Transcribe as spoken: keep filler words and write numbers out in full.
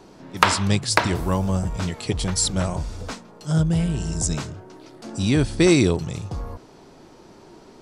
It just makes the aroma in your kitchen smell amazing. You feel me?